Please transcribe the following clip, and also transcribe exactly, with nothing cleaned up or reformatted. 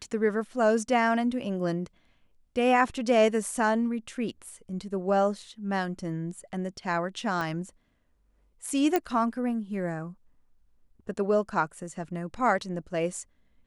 the river flows down into England. Day after day the sun retreats into the Welsh mountains and the tower chimes. See the conquering hero. But the Wilcoxes have no part in the place.